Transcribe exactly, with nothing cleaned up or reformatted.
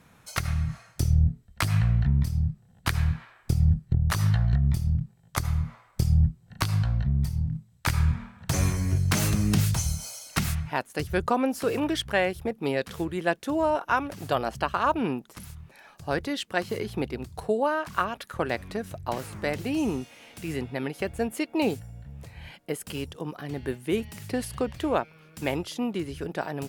Herzlich willkommen zu Im Gespräch mit mir, Trudi Latour, am Donnerstagabend. Heute spreche ich mit dem Coa Art Collective aus Berlin. Die sind nämlich jetzt in Sydney. Es geht um eine bewegte Skulptur. Menschen, die sich unter einem